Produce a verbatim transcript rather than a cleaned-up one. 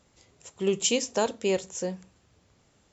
включи старперцы